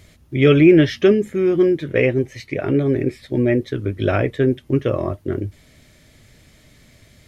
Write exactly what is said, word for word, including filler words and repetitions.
Violine stimmführend, während sich die anderen Instrumente begleitend unterordnen.